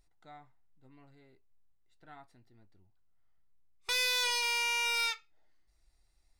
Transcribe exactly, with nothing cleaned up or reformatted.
do mlhy čtrnáct centimetrů.